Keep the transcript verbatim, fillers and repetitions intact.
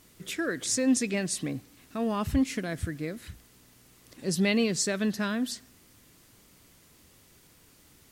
The church sins against me. How often should I forgive? As many as seven times?